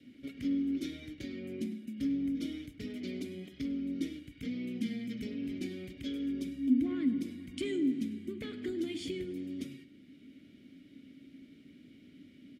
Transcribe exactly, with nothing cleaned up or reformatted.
One, two, buckle my shoe.